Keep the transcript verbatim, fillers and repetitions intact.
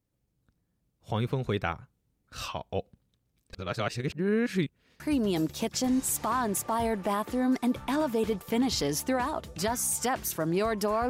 黄一峰回答：好。得到消息日是 Premium kitchen, spa-inspired bathroom, and elevated finishes throughout. Just steps from your door,